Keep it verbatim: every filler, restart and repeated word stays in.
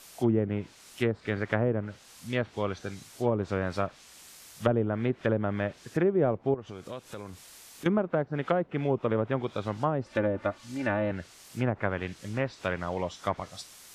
kujeni kesken sekä heidän miespuolisten puolisojensa välillä mittelemämme Trivial Pursuit-ottelun. Ymmärtääkseni kaikki muut olivat jonkun tason maistereita, minä en. Minä kävelin mestarina ulos kapakasta.